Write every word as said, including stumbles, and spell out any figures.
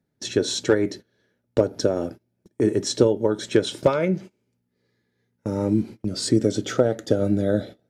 It's just straight, but uh, it, it still works just fine. Um, you'll see there's a track down there